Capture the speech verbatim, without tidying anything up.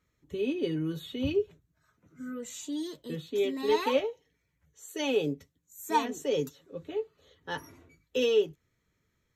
થી ઋષિ ઋષિ ઋષિ એટલે કે સેન્ટ સેજ. ઓકે. એ